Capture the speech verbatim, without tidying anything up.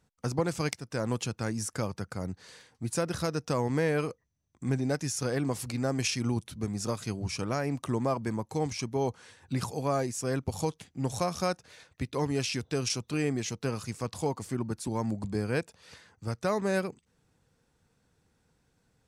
אז בוא נפרק את הטענות שאתה הזכרת כאן. מצד אחד אתה אומר, מדינת ישראל מפגינה משילות במזרח ירושלים, כלומר במקום שבו לכאורה ישראל פחות נוכחת, פתאום יש יותר שוטרים, יש יותר אכיפת חוק, אפילו בצורה מוגברת. ואתה אומר,